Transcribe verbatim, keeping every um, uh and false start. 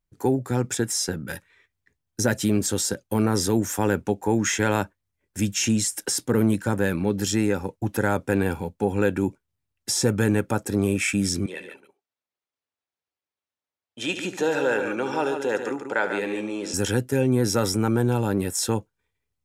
Koukal před sebe, zatímco se ona zoufale pokoušela vyčíst z pronikavé modři jeho utrápeného pohledu sebe nepatrnější změnu. Díky téhle mnohaleté průpravě nyní zřetelně zaznamenala něco,